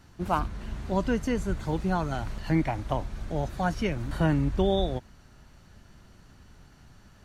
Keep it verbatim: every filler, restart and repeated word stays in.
我对这次投票呢很感动，我发现很多我。